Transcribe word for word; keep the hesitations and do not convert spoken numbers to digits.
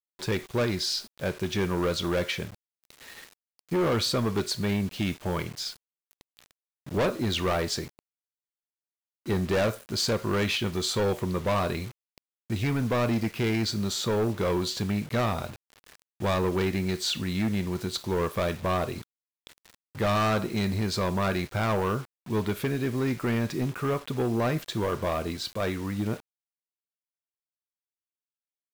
take place at the general resurrection. Here are some of its main key points. What is rising? In death, the separation of the soul from the body, the human body decays and the soul goes to meet God, while awaiting its reunion with its glorified body. God, in His almighty power, will definitively grant incorruptible life to our bodies by reuniting